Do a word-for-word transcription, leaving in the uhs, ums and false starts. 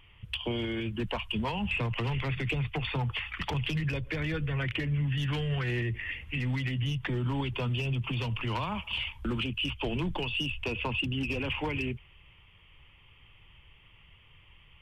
département, ça représente presque quinze pour cent. Compte tenu de la période dans laquelle nous vivons et, et où il est dit que l'eau est un bien de plus en plus rare, l'objectif pour nous consiste à sensibiliser à la fois les